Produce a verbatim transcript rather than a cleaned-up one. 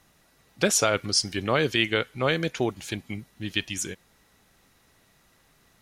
Deshalb müssen wir neue Wege, neue Methoden finden, wie wir diese